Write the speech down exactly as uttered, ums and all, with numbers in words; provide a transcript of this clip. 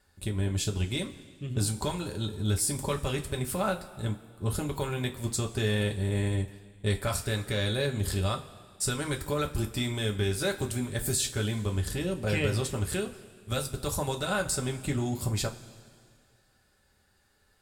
משדרגים, אז במקום לשים כל פריט בנפרד, הם הולכים בכל מיני קבוצות קחתן כאלה, מחירה, שמים את כל הפריטים בזה, כותבים אפס שקלים במחיר, באזור של המחיר, ואז בתוך המודעה הם שמים כאילו חמישה